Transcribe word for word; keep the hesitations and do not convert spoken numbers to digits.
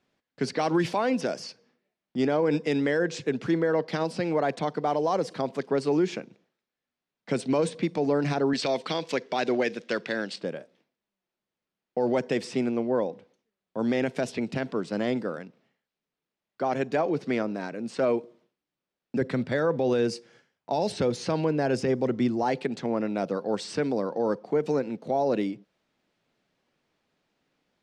because God refines us. You know, in, in marriage and premarital counseling, what I talk about a lot is conflict resolution, because most people learn how to resolve conflict by the way that their parents did it, or what they've seen in the world, or manifesting tempers and anger. And God had dealt with me on that. And so the comparable is also someone that is able to be likened to one another, or similar, or equivalent in quality